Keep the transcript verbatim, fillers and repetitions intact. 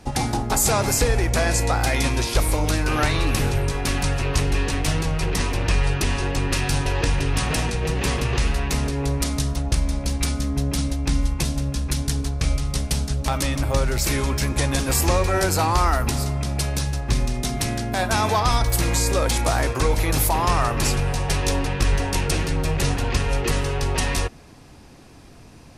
I saw the city pass by in the shuffling rain. I'm in Huddersfield drinking in the Slugger's arms, and I walk through slush by broken farms.